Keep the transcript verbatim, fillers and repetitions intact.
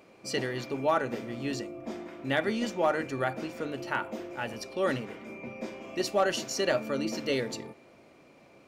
consider is the water that you're using. Never use water directly from the tap, as it's chlorinated. This water should sit out for at least a day or two.